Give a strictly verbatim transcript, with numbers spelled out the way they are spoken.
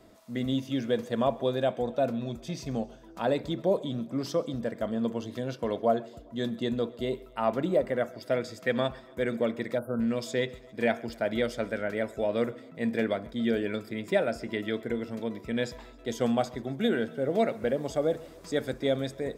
Vinicius, Benzema pueden aportar muchísimo al equipo, incluso intercambiando posiciones, con lo cual yo entiendo que habría que reajustar el sistema, pero en cualquier caso no se reajustaría o se alternaría el jugador entre el banquillo y el once inicial, así que yo creo que son condiciones que son más que cumplibles, pero bueno, veremos a ver si efectivamente